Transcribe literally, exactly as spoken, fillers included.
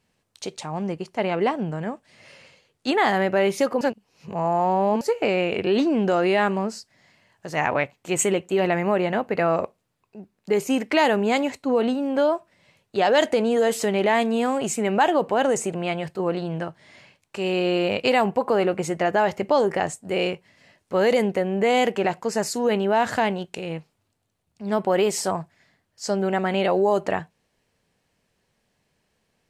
che, chabón, ¿de qué estaré hablando, no? Y nada, me pareció como, como no sé, lindo, digamos. O sea, bueno, qué selectiva es la memoria, ¿no? Pero decir, claro, mi año estuvo lindo y haber tenido eso en el año y sin embargo poder decir mi año estuvo lindo. Que era un poco de lo que se trataba este podcast, de poder entender que las cosas suben y bajan y que no por eso son de una manera u otra.